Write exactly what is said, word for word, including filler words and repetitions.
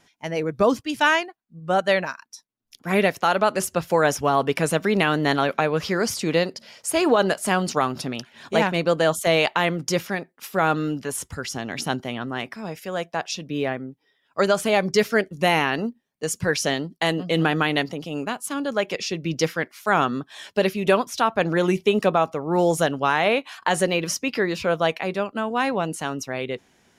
and they would both be fine, but they're not. Right. I've thought about this before as well, because every now and then I, I will hear a student say one that sounds wrong to me. Like yeah. maybe they'll say, I'm different from this person or something. I'm like, oh, I feel like that should be I'm, or they'll say I'm different than this person. And mm-hmm. in my mind, I'm thinking that sounded like it should be different from. But if you don't stop and really think about the rules and why, as a native speaker, you're sort of like, I don't know why one sounds right. It